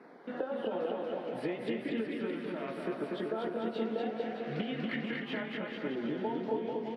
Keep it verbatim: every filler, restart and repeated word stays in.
Sonra zencefil ısırığını sıkıp çıkartmak için bir küçük çay kaşığı limon koyun.